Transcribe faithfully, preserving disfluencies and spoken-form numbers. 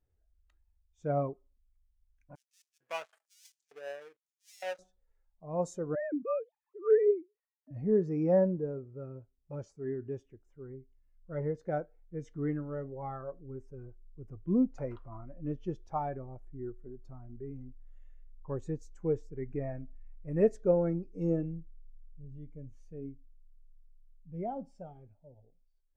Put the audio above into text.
So, also ran bus three. And here's the end of uh, bus three or district three. Right here, it's got this green and red wire with a with a blue tape on it, and it's just tied off here for the time being. Of course, it's twisted again, and it's going in, as you can see, the outside holes.